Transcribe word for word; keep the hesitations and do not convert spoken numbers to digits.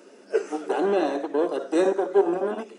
ध्यान में आया कि बहुत अध्ययन करके उन्होंने लिखी,